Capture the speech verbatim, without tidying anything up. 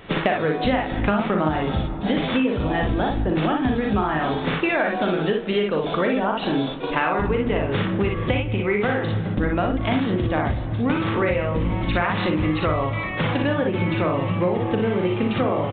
that rejects compromise. This vehicle has less than one hundred miles. Here are some of this vehicle's great options. Power windows with safety reverse, remote engine start, roof rails, traction control, stability control, roll stability control.